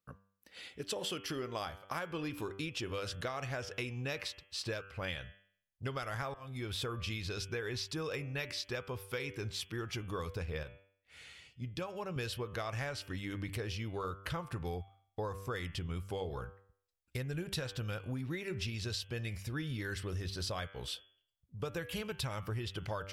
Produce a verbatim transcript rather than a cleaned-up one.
It's also true in life. I believe for each of us, God has a next step plan. No matter how long you have served Jesus, there is still a next step of faith and spiritual growth ahead. You don't want to miss what God has for you because you were comfortable or afraid to move forward. In the New Testament, we read of Jesus spending three years with his disciples. But there came a time for his departure.